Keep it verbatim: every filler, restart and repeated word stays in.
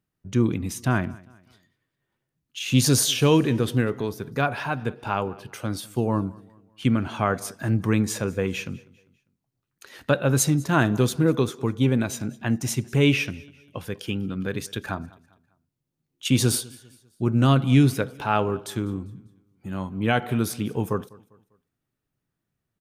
do in his time. Jesus showed in those miracles that God had the power to transform human hearts and bring salvation. But at the same time, those miracles were given as an anticipation of the kingdom that is to come. Jesus would not use that power to, you know, miraculously over